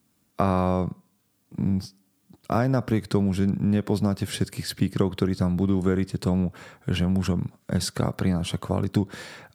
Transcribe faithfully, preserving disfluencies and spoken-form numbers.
A aj napriek tomu, že nepoznáte všetkých speakerov, ktorí tam budú, veríte tomu, že mužom bodka es ká prináša kvalitu